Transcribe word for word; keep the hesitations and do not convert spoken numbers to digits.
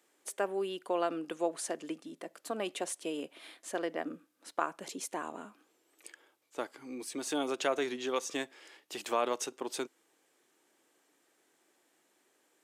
Stavují kolem dvě stě lidí, tak co nejčastěji se lidem z páteří stává? Tak musíme si na začátek říct, že vlastně těch dvacet dva procent